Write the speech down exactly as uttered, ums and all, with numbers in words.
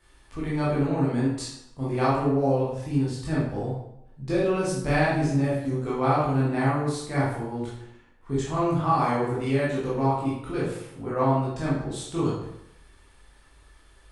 putting up an ornament on the outer wall of Athena's temple, Daedalus bade his nephew go out on a narrow scaffold which hung high over the edge of the rocky cliff whereon the temple stood.